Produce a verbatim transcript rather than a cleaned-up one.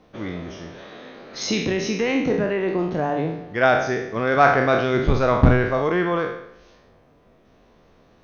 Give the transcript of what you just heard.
quindici. Sì, Presidente, parere contrario. Grazie. Onorevole Vacca, immagino che il suo sarà un parere favorevole.